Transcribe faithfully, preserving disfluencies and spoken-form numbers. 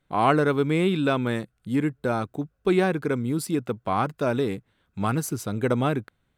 ஆளரவமே இல்லாம இருட்டா குப்பையா இருக்குற மியூசியத்த பார்த்தாலே மனசு சங்கடமா இருக்கு.